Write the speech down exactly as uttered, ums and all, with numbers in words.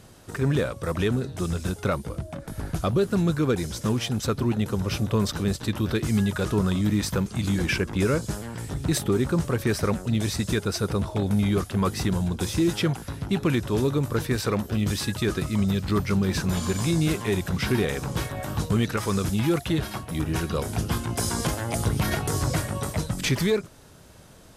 Кремля проблемы Дональда Трампа. Об этом мы говорим с научным сотрудником Вашингтонского института имени Каттона юристом Ильей Шапиро, историком, профессором университета Сеттон-Холл в Нью-Йорке Максимом Матусевичем и политологом, профессором университета имени Джорджа Мейсона в Виргинии Эриком Ширяевым. У микрофона в Нью-Йорке Юрий Жигал. В четверг